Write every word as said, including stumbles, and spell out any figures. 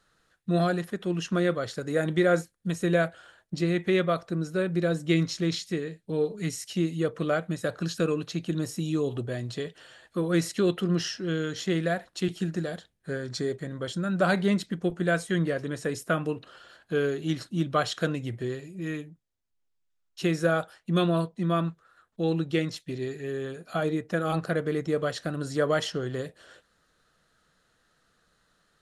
muhalefet oluşmaya başladı. Yani biraz mesela C H P'ye baktığımızda biraz gençleşti. O eski yapılar, mesela Kılıçdaroğlu çekilmesi iyi oldu bence. O eski oturmuş e, şeyler çekildiler e, C H P'nin başından. Daha genç bir popülasyon geldi. Mesela İstanbul e, il, il başkanı gibi. E, Keza İmam, İmamoğlu genç biri. E, ayrıyeten Ankara Belediye Başkanımız Yavaş öyle.